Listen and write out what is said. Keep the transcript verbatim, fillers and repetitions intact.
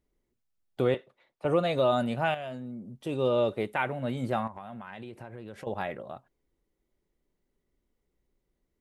对，他说那个，你看这个给大众的印象好像马伊琍她是一个受害者。